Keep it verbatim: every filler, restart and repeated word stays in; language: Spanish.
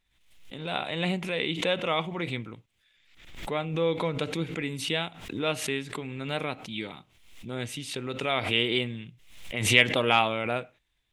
En la, en las entrevistas de trabajo, por ejemplo, cuando contas tu experiencia, lo haces con una narrativa. No decís solo trabajé en, en cierto lado, ¿verdad?